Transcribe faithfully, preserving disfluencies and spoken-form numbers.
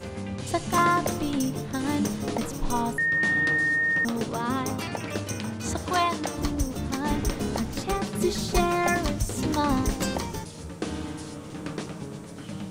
sa kapihan. Let's pause a while sa kwentuhan, a chance to share a smile.